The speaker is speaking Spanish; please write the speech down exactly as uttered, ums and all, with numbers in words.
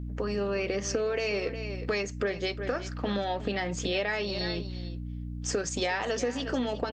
he podido ver es sobre pues proyectos como financiera y social, o sea, así como cuando